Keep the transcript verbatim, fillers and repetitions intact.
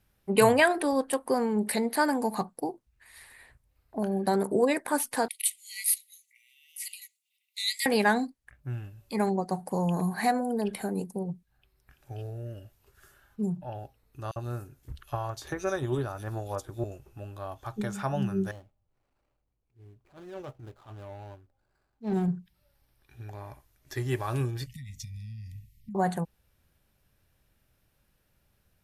음. 영양도 조금 괜찮은 것 같고, 어, 나는 오일 파스타도 파이랑 음. 이런 거 넣고 해먹는 편이고, 오. 음, 어, 나는, 아, 최근에 요리를 안 해먹어가지고, 뭔가 밖에서 사 음, 먹는데, 그 편의점 같은 데 가면, 음, 뭔가 되게 많은 음식들이 있잖아. 맞아.